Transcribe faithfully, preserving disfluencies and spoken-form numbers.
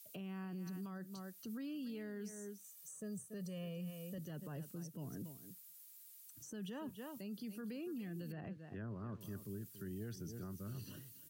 and, and marked, marked three, three years, years since the day the Dead Life was born. born. So, Joe, so Joe, thank you thank for being, you for being here, today. here today. Yeah, wow, I can't believe three years has gone by.